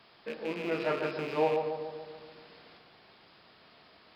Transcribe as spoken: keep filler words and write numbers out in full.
Unten ist ein bisschen so.